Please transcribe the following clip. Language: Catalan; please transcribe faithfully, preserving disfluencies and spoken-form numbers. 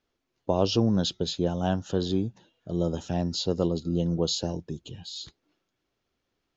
Posa un especial èmfasi en la defensa de les llengües cèltiques.